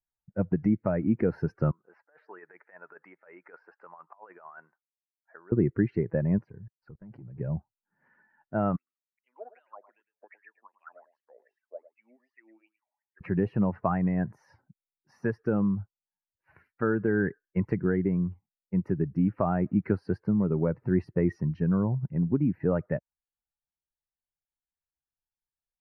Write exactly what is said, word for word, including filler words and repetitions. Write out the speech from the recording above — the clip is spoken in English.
of the DeFi ecosystem, especially a big fan of the DeFi ecosystem on Polygon. I really appreciate that answer. So thank you, Miguel. Um, traditional finance system further integrating into the DeFi ecosystem or the Web three space in general? And what do you feel like that